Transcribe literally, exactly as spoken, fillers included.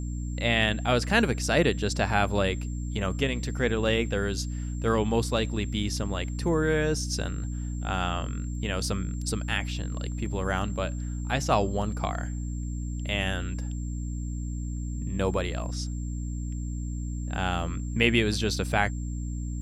And I was kind of excited just to have, like, you know, getting to Crater Lake, there's there will most likely be some like tourists and um, you know, some some action, like people around, but I saw one car and nobody else. Um, maybe it was just a fact